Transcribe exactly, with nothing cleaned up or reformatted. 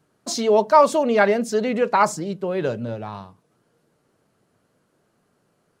我告诉你啊，连殖利率就打死一堆人了啦。